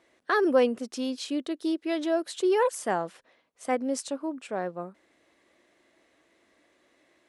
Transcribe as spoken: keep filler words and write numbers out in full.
I'm going to teach you to keep your jokes to yourself, said Mister Hoopdriver.